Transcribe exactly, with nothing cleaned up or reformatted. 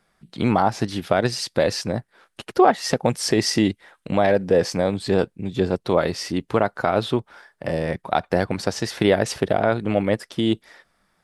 em massa de várias espécies, né? O que que tu acha se acontecesse uma era dessa, né? Nos dias, nos dias atuais, se por acaso eh, a Terra começasse a esfriar, esfriar no momento que